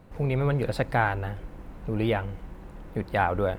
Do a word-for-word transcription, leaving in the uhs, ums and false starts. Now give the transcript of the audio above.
พรุ่งนี้ไม่มันหยุดราชการนะรู้หรือยังหยุดยาวด้วย